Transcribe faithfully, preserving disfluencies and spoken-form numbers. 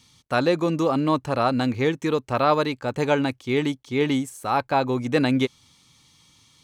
ತಲೆಗೊಂದು ಅನ್ನೋ ಥರ ನಂಗ್ ಹೇಳ್ತಿರೋ ತರಾವರಿ ಕಥೆಗಳ್ನ ಕೇಳಿ ಕೇಳಿ ಸಾಕಾಗೋಗಿದೆ ನಂಗೆ.